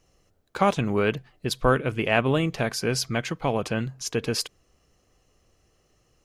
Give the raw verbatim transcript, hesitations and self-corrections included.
Cottonwood is part of the Abilene, Texas Metropolitan Statistical Area.